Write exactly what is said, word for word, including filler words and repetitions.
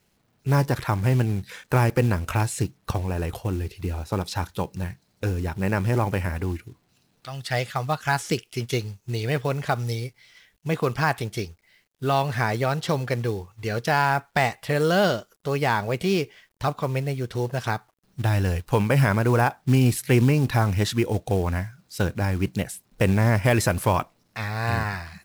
น่าจะทำให้มันกลายเป็นหนังคลาสสิกของหลายๆคนเลยทีเดียวสำหรับฉากจบนะเอออยากแนะนำให้ลองไปหาดูดูต้องใช้คำว่าคลาสสิกจริงๆหนีไม่พ้นคำนี้ไม่ควรพลาดจริงๆลองหาย้อนชมกันดูเดี๋ยวจะแปะเทรลเลอร์ตัวอย่างไว้ที่ท็อปคอมเมนต์ใน YouTube นะครับได้เลยผมไปหามาดูแล้วมีสตรีมมิ่งทาง เอช บี โอ Go นะเสิร์ชได้ Witness เป็นหน้า Harrison Ford อ่า